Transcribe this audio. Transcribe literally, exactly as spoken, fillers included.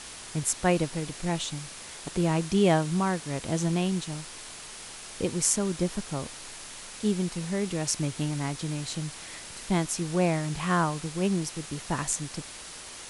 in spite of her depression, at the idea of Margaret as an angel. It was so difficult, even to her dressmaking imagination, to fancy where and how the wings would be fastened to